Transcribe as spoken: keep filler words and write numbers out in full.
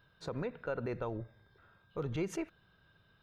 submit कर देता हूँ और जैसे